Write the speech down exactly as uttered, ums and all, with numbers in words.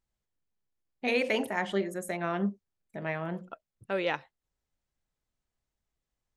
Hey, thanks, Ashley. Is this thing on? Am I on? Oh, yeah.